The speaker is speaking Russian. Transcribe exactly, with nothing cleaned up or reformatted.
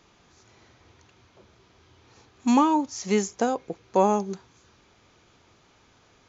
mayot звезда упала